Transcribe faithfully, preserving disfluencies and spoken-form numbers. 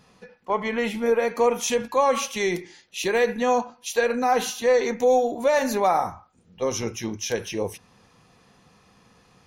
Pobiliśmy rekord szybkości, średnio czternaście i pół węzła, dorzucił trzeci oficer.